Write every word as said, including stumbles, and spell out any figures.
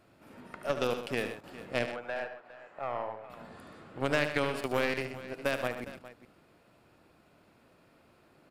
a little kid. And when that um, when that goes away, that might be